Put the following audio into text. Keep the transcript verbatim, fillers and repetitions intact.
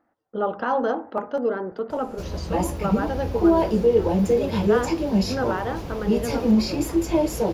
L'alcalde porta durant tota la processió la vara de comandament, una vara a manera de